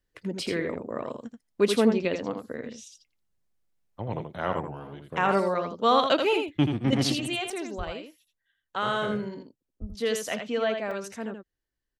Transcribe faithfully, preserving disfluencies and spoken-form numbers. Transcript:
material world. Which, Which one, one do you guys want first? I want an outer world. Outer world. Well, okay. The cheesy answer is life. Um, just I feel like I was kind of